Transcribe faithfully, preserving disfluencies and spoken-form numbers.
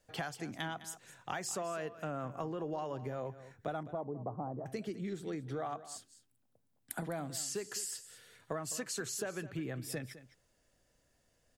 casting apps. I saw it uh, a little while ago, but I'm probably behind. I think it usually drops around six, around six or seven p.m. Central.